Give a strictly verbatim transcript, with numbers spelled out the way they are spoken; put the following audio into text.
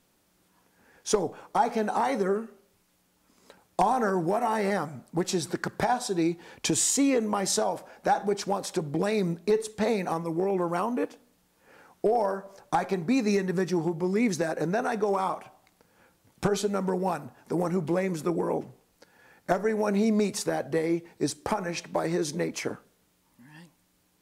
So I can either honor what I am, which is the capacity to see in myself that which wants to blame its pain on the world around it, or I can be the individual who believes that, and then I go out. Person number one, the one who blames the world. Everyone he meets that day is punished by his nature.